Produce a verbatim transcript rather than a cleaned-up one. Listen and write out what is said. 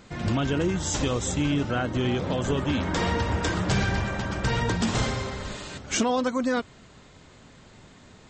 مجله سیاسی رادیوی آزادی. شنوندگان